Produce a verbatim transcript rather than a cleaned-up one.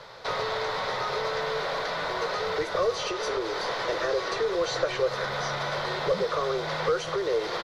We followed Sheet's moves and added two more special attacks, what we're calling Burst Grenade